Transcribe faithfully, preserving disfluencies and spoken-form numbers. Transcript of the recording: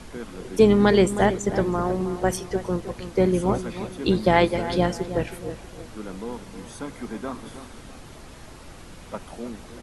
tiene un malestar, se toma un vasito con un poquito de limón y ya ella queda súper full.